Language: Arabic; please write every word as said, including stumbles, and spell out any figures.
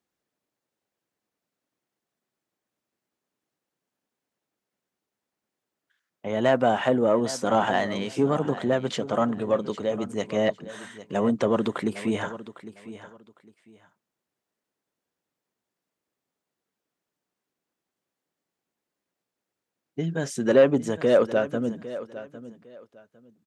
هي لعبة حلوة أوي الصراحة، يعني في برضك لعبة شطرنج، برضك لعبة ذكاء، لو انت برضك ليك فيها. ليه بس؟ ده لعبة ذكاء وتعتمد.